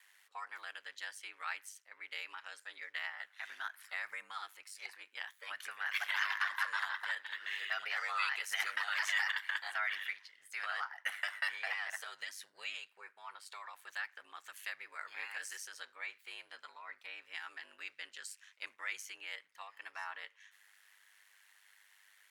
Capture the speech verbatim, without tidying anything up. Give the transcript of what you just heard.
partner letter that Jesse writes every day. My husband, your dad. Every month. Every month, excuse yeah. me. Yeah, thank Once you. Once a month. Once a month. Yeah. That'll be every a week is too much. It's already preaching. It's doing but, a lot. Yeah, so this week we want to start off with like the month of February yes. because this is a great theme that the Lord gave him, and we've been just embracing it, talking about it.